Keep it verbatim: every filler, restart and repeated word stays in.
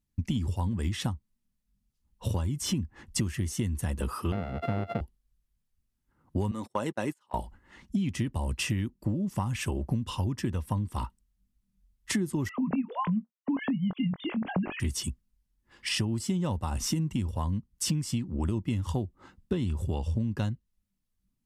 地黄为上。怀庆就是现在的河南高后。我们怀百草一直保持古法手工炮制的方法。制作熟地黄不是一件简单的事情，首先要把鲜地黄清洗五六遍后焙火烘干。